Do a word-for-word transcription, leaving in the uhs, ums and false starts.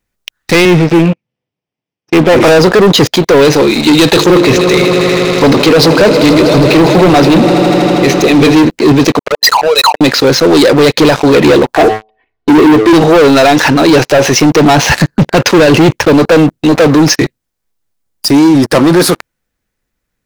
Sí, sí, sí. Sí, para, para azúcar un chesquito o eso. Y yo, yo te juro que este, cuando quiero azúcar, yo, yo cuando quiero un jugo más bien, este, en vez de, en vez de comprar ese jugo de Jumex o eso, voy, a, voy aquí a la juguería local y le, le pido un jugo de naranja, ¿no? Y hasta se siente más naturalito, no tan, no tan dulce. Sí, y también eso